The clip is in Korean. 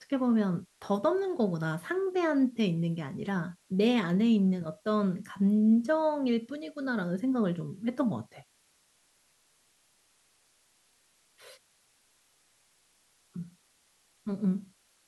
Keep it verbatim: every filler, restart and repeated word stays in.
어떻게 보면 덧없는 거보다 상대한테 있는 게 아니라 '내 안에 있는 어떤 감정일 뿐이구나.'라는 생각을 좀 했던 것 같아. 음. 음음.